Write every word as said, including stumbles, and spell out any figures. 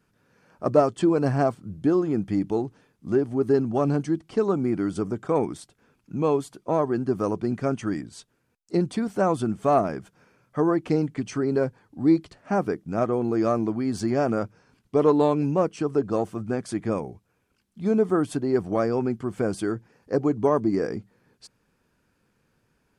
About two and a half billion people live within one hundred kilometers of the coast. Most are in developing countries. In two thousand five, Hurricane Katrina wreaked havoc not only on Louisiana, but along much of the Gulf of Mexico. University of Wyoming professor Edward Barbier